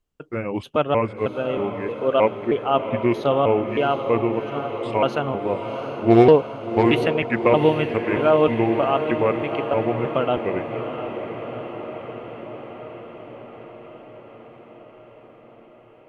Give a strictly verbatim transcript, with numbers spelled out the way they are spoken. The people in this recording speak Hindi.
हैं उस पर राज कर रहे होगे, और आपकी आपकी जो सवाल होगी, आपका जो शासन होगा वो भविष्य में किताबों में छपेगा और लोग आपके बारे में किताबों में पढ़ा करेंगे।